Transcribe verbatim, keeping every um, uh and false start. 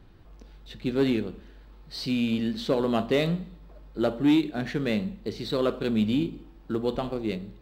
Ce qui veut dire, s'il sort le matin, la pluie en chemin, et s'il sort l'après-midi, le beau temps revient.